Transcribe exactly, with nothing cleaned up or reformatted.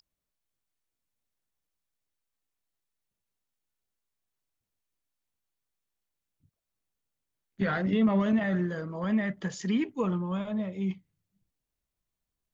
يعني ايه موانع ال- موانع التسريب ولا موانع ايه؟